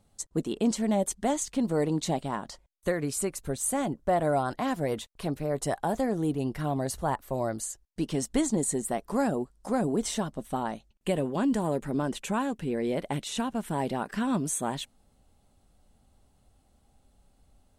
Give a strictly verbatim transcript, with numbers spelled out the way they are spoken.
with the Internet's best converting checkout. thirty-six percent better on average compared to other leading commerce platforms. Because businesses that grow, grow with Shopify. Get a one dollar per month trial period at shopify.com slash